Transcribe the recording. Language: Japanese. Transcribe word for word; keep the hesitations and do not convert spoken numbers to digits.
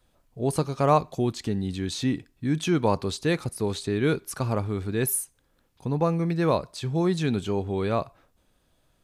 大阪から高知県に移住し YouTuber として活動している塚原夫婦です。この番組では地方移住の情報や